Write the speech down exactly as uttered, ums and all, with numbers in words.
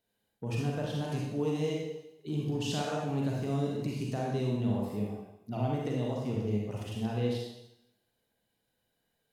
Pues una persona que puede impulsar la comunicación digital de un negocio. Normalmente negocios de profesionales